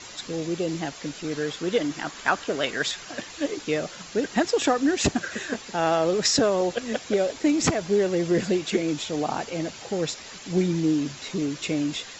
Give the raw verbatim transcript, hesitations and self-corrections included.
school, we didn't have computers, we didn't have calculators, you know, we had pencil sharpeners. uh, so, you know, things have really, really changed a lot. And of course, we need to change